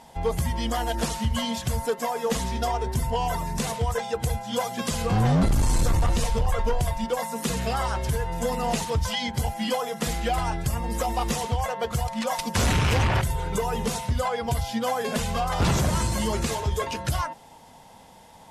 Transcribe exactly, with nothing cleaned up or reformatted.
با سیدی من قدی میشکن ستای اورجینال تو پاک سواره یه پونتیا که تو راه وفادار با دیداس سخت هدفون آقا جیب مافیای بگرد هنوزم وفادار به کادیلاک و دوست لای وسیلای ماشینای همت میای بالا یا که قد